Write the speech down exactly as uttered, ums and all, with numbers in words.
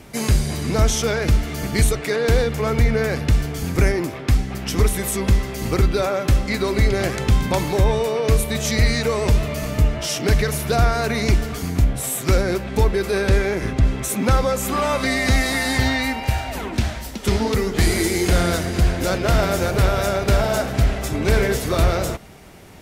Naše visoke planine, Vrenj, čvrsticu, brda i doline, pa most i Čiro, Šmeker stari, sve pobjede s nama slavi. Turbina, na na na na na, Neretva.